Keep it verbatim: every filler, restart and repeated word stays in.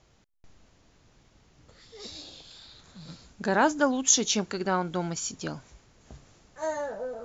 гораздо лучше чем когда он дома сидел